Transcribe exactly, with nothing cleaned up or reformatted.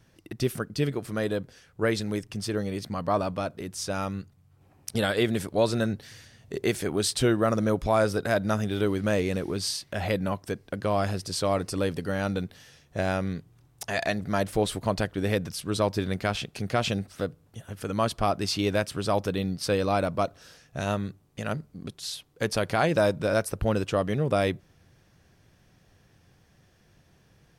different, difficult for me to reason with, considering it is my brother. But it's, um, you know, even if it wasn't, and if it was two run-of-the-mill players that had nothing to do with me, and it was a head knock that a guy has decided to leave the ground and um, and made forceful contact with the head that's resulted in a concussion, concussion for you know, for the most part this year, that's resulted in see you later. But um, you know, it's it's okay. They, that's the point of the tribunal. They